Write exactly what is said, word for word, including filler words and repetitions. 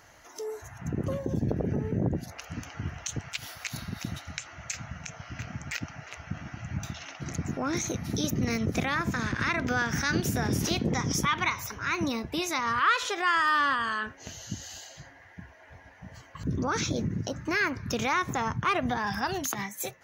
واحد اثنين ثلاثة أربعة خمسة ستة سبعة ثمانية تسعة عشرة. واحد اثنين ثلاثة أربعة خمسة ستة